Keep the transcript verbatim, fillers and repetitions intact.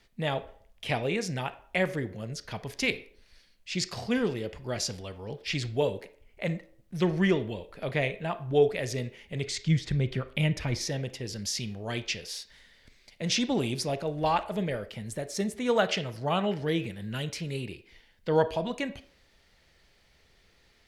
Now, Kelly is not everyone's cup of tea. She's clearly a progressive liberal. She's woke, and the real woke, okay? Not woke as in an excuse to make your anti-Semitism seem righteous. And she believes, like a lot of Americans, that since the election of Ronald Reagan in nineteen eighty, the Republican